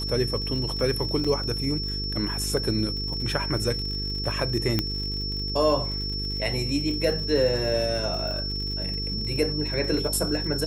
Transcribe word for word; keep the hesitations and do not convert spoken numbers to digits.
مختلفه بتون مختلفه، كل واحده فيهم كان محسسك ان مش احمد زكي ده حد تاني. اه يعني دي دي بجد آه، يعني دي بجد من الحاجات اللي تحسب لاحمد زكي